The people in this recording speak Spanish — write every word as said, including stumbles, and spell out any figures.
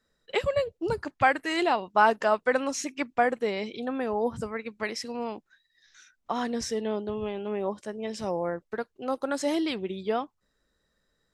Es una, una parte de la vaca, pero no sé qué parte es y no me gusta porque parece como, ah, no sé, no, no me, no me gusta ni el sabor. Pero ¿no conoces el librillo?